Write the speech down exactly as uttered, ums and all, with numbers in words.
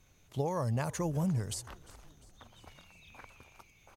Explore our natural wonders.